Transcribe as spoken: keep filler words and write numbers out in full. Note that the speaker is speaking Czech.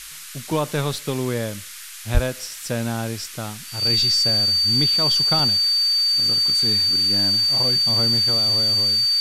U kulatého stolu je herec, scénárista a režisér Michal Suchánek. Nazdar kluci, dobrý den. Ahoj. Ahoj Michale, ahoj, ahoj.